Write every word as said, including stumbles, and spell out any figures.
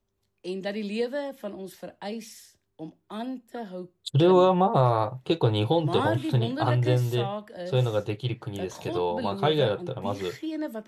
En dat die lewe van ons vereis om aan te hou。それはまあ、結構日本って本当に安全で、そういうのができる国ですけど、まあ海外だったらまず、